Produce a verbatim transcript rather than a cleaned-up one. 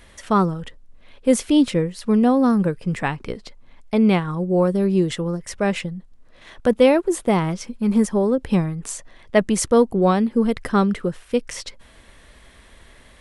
followed. His features were no longer contracted, and now wore their usual expression. But there was that in his whole appearance that bespoke one who had come to a fixed